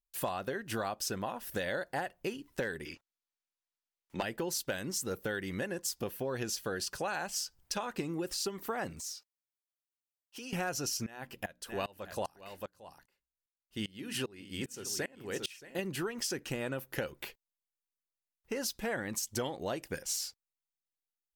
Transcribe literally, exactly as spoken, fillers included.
Father drops him off there at eight thirty. Michael spends the thirty minutes before his first class talking with some friends. He has a snack at twelve o'clock. He usually eats a sandwich and drinks a can of Coke. His parents don't like this.